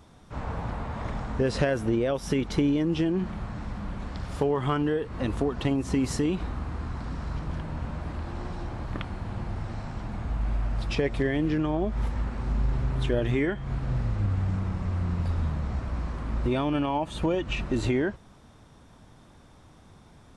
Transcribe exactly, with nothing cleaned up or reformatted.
This has the L C T engine, four hundred fourteen c c. Check your engine oil. It's right here. The on and off switch is here.